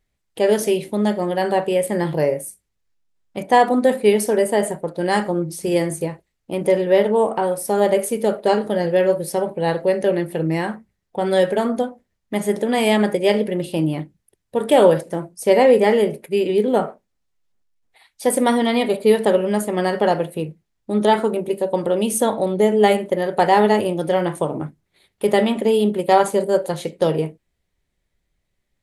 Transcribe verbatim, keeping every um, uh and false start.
que algo se difunda con gran rapidez en las redes. Estaba a punto de escribir sobre esa desafortunada coincidencia entre el verbo adosado al éxito actual con el verbo que usamos para dar cuenta de una enfermedad, cuando de pronto me asaltó una idea material y primigenia. ¿Por qué hago esto? ¿Será viral el escribirlo? Ya hace más de un año que escribo esta columna semanal para Perfil, un trabajo que implica compromiso, un deadline, tener palabra y encontrar una forma, que también creí implicaba cierta trayectoria.